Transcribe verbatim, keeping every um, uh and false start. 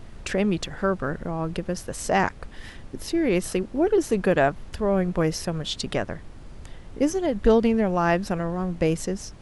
Train me to Herbert, or I'll give us the sack. But seriously, what is the good of throwing boys so much together? Isn't it building their lives on a wrong basis?